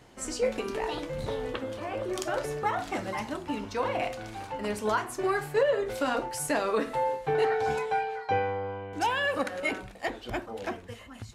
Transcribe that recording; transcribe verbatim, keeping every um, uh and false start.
This is your goodie bag. Thank you. Okay, you're most welcome, and I hope you enjoy it. And there's lots more food, folks, so...